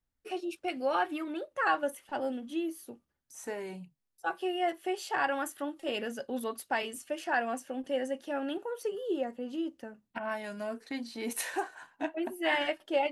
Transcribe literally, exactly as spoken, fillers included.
que a gente pegou, o avião nem tava se falando disso. Sei. Só que aí fecharam as fronteiras, os outros países fecharam as fronteiras aqui, eu nem consegui ir, acredita? Ai, eu não acredito. Pois é, fiquei